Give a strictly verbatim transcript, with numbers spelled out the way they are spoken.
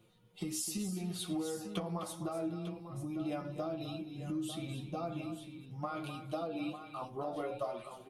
His siblings were Thomas Daly, William Daly, Lucille Daly, Maggie Daly, and Robert Daly.